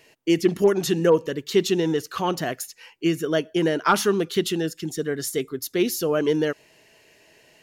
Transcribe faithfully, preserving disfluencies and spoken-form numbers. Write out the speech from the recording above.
it's important to note that a kitchen in this context is like in an ashram, a kitchen is considered a sacred space. So I'm in there